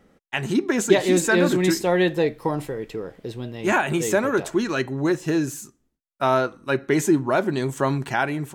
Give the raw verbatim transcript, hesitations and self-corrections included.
And he basically yeah, he it was, sent it was out when tweet. he started the Corn Ferry tour is when they yeah, and he sent out a tweet like with his uh like basically revenue from caddying for